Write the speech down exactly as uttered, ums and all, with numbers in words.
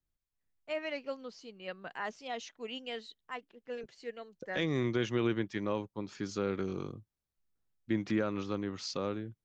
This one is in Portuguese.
É ver aquilo no cinema, assim às escurinhas. Ai, que aquilo impressionou-me tanto. Em dois mil e vinte e nove, quando fizer eh, vinte anos de aniversário.